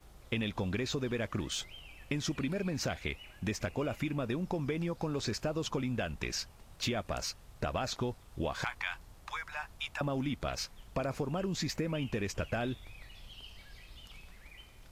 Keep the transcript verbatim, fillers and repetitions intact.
En el Congreso de Veracruz, en su primer mensaje, destacó la firma de un convenio con los estados colindantes, Chiapas, Tabasco, Oaxaca, Puebla y Tamaulipas, para formar un sistema interestatal